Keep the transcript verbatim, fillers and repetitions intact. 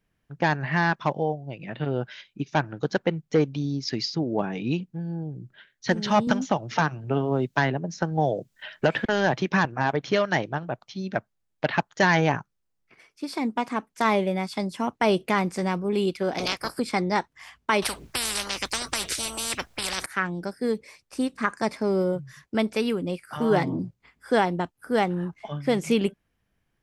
การห้าพระองค์อย่างเงี้ยเธออีกฝั่งหนึ่งก็จะเป็นเจดีย์สวยๆอืมฉันชอบทั้งสองฝั่งเลยไปแล้วมันสงบแล้วเธออ่ะที่ผ่านมาไปเที่ยวไหนบ้างแบบที่แบบประทับใจอ่ะที่ฉันประทับใจเลยนะฉันชอบไปกาญจนบุรีเธออันเนี้ยก็คือฉันแบบไปทุกปียังไงก็ต้องไปที่นี่แบบปีละครั้งก็คือที่พักกับเธอมันจะอยู่ในอ๋อเขื่อนเขื่อนแบบเขื่อนอ๋อเขื่อนสิริ